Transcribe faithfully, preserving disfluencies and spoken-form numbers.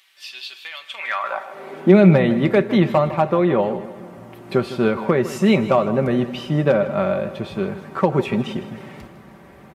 其实是非常重要的，因为每一个地方它都有就是会吸引到的那么一批的呃就是客户群体。